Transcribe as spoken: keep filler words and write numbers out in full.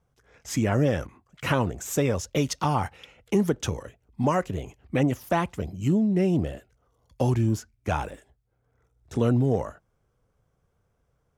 C R M, accounting, sales, H R, inventory, marketing, manufacturing, you name it. Odoo's got it. To learn more,